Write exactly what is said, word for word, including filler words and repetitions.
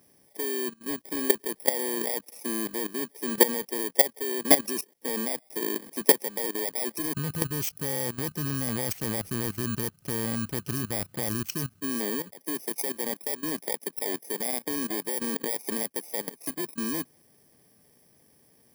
e, dupli lepecel, verzut, veneto, maggiusnet, altri. Non capisco, voto di una vostra la filosofia potrà coaliție? Nu, social-democrat nu poate cauționa un guvern la asemenea persoană. Sigur, nu.